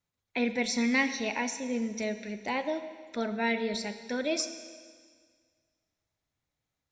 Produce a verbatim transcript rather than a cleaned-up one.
El personaje ha sido interpretado por varios actores,